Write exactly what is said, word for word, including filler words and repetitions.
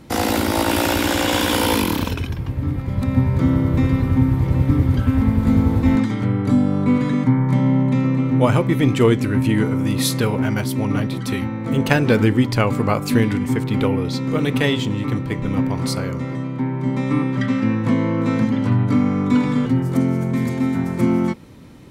Well, I hope you've enjoyed the review of the Stihl M S one ninety-two. In Canada they retail for about three hundred fifty dollars, but on occasion you can pick them up on sale.